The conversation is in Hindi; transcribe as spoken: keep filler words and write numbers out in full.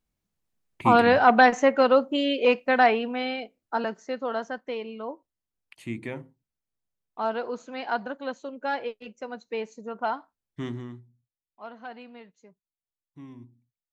ठीक और है। अब ऐसे करो कि एक कढ़ाई में अलग से थोड़ा सा तेल लो, ठीक है। और उसमें अदरक लहसुन का एक चम्मच पेस्ट जो था, हम्म हम्म और हरी मिर्च, हम्म।